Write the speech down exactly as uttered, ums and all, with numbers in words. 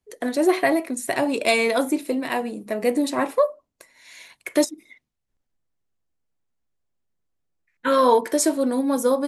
انا مش عايزه احرق لك بس قوي، آه، قصدي الفيلم قوي، انت بجد مش عارفه. اكتشف اه اكتشفوا ان هما ظابط